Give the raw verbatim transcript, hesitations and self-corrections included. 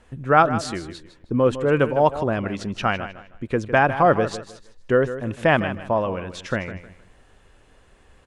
Drought ensues, the most dreaded of all calamities in China, because bad harvests, dearth, and famine follow in its train.